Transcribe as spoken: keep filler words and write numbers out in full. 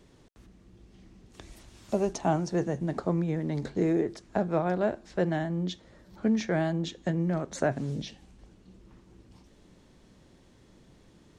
Other towns within the commune include Avila, Venange, Huncherange and Noertzange.